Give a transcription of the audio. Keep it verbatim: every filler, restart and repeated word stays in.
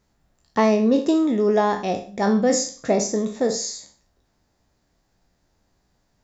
I am meeting Lulah at Gambas Crescent first